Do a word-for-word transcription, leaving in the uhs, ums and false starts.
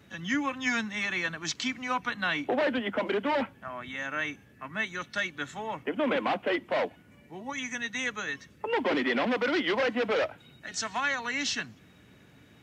And you were new in the area and it was keeping you up at night. Well, why don't you come to the door? Oh, yeah, right. I've met your type before. You've not met my type, pal. Well, what are you going to do about it? I'm not going to do nothing about it. What are you going to do about it? It's a violation.